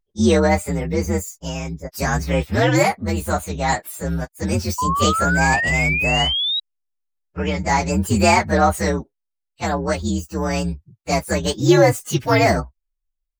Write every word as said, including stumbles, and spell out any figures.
E O S and their business, and John's very familiar with that, but he's also got some some interesting takes on that, and uh, we're going to dive into that, but also kind of what he's doing that's like an E O S two point oh.